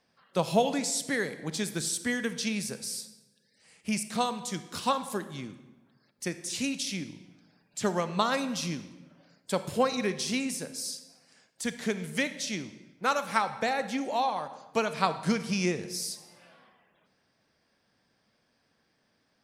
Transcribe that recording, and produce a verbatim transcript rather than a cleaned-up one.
The Holy Spirit, which is the Spirit of Jesus, he's come to comfort you, to teach you, to remind you, to point you to Jesus, to convict you, not of how bad you are, but of how good he is.